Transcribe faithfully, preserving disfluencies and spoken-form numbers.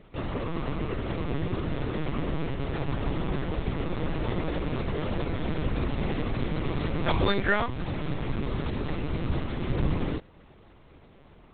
Tumbling drum.